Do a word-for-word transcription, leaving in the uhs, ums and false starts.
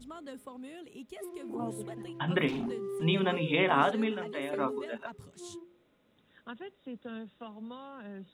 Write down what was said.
de formule et qu'est-ce que vous souhaitez ಅಂದ್ರೆ ನೀವು ನನಗೆ ಹೇಳಾದ್ಮೇಲೆ ನಾನು ತಯಾರಾಗೋದಲ್ಲ. En fait, c'est un format euh,